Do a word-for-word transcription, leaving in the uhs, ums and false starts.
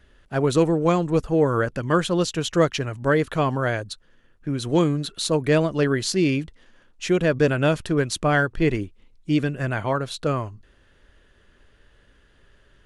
I was overwhelmed with horror at the merciless destruction of brave comrades, whose wounds, so gallantly received, should have been enough to inspire pity, even in a heart of stone.